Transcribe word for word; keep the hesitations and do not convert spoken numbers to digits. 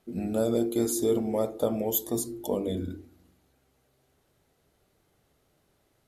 Nada que hacer, mata moscas con él.